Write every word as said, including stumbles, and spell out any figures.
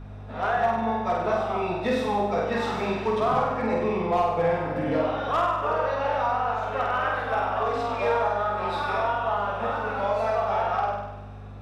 का लक्ष्मी जिस्मों का जिस्मी कुछ फर्क नहीं माँ बहन दिया।